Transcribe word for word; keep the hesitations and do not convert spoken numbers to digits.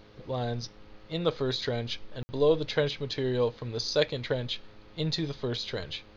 lines in the first trench and blow the trench material from the second trench into the first trench.